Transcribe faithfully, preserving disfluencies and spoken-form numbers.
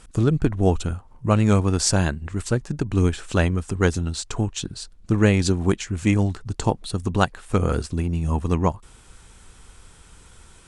The limpid water running over the sand reflected the bluish flame of the resinous torches, the rays of which revealed the tops of the black firs leaning over the rock.